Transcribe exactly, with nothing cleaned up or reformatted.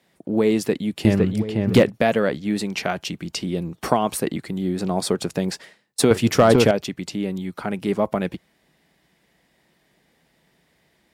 ways that you can that you can get better at using ChatGPT and prompts that you can use and all sorts of things. So if you tried so ChatGPT and you kind of gave up on it